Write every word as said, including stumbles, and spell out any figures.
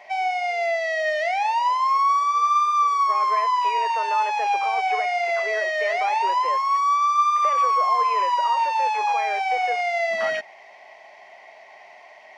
Progress. Units on non-essential calls directed to clear and stand by to assist. Central to all units. Officers require assistance. Roger.